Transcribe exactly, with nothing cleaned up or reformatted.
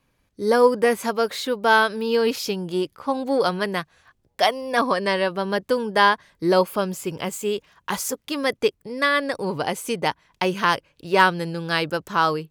ꯂꯧꯗ ꯊꯕꯛ ꯁꯨꯕ ꯃꯤꯑꯣꯏꯁꯤꯡꯒꯤ ꯈꯣꯡꯕꯨ ꯑꯃꯅ ꯀꯟꯅ ꯍꯣꯠꯅꯔꯕ ꯃꯇꯨꯡꯗ ꯂꯧꯐꯝꯁꯤꯡ ꯑꯁꯤ ꯑꯁꯨꯛꯀꯤ ꯃꯇꯤꯛ ꯅꯥꯟꯅ ꯎꯕ ꯑꯁꯤꯗ ꯑꯩꯍꯥꯛ ꯌꯥꯝꯅ ꯅꯨꯡꯉꯥꯏꯕ ꯐꯥꯎꯏ ꯫